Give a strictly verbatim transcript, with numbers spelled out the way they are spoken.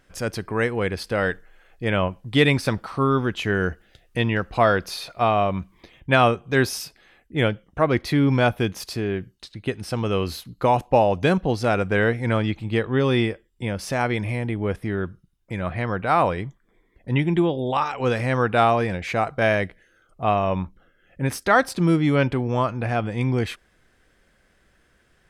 So that's a great way to start, you know, getting some curvature in your parts. Um, now there's, you know, probably two methods to, to getting some of those golf ball dimples out of there. You know, you can get really, you know, savvy and handy with your, you know, hammer dolly, and you can do a lot with a hammer dolly and a shot bag. Um, and it starts to move you into wanting to have the English